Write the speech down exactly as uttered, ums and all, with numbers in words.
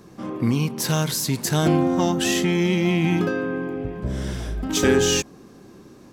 میترسی تنهاشی چشم